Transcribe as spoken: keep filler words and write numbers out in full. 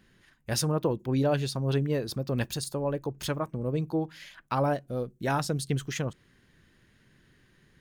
Já jsem mu na to odpovídal, že samozřejmě jsme to nepředstavovali jako převratnou novinku, ale já jsem s tím zkušenost.